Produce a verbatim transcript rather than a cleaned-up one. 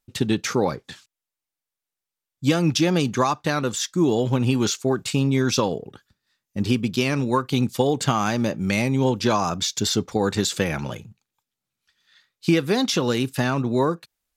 to Detroit. Young Jimmy dropped out of school when he was fourteen years old, and he began working full-time at manual jobs to support his family. He eventually found work